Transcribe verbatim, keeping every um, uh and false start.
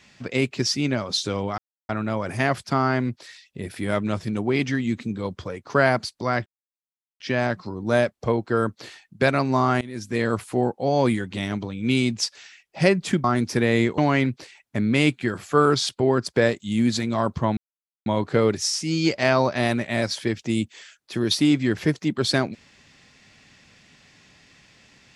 a casino. So I, I don't know, at halftime, if you have nothing to wager, you can go play craps, blackjack, roulette, poker. BetOnline is there for all your gambling needs. Head to Line today, join, and make your first sports bet using our promo code C L N S fifty to receive your fifty percent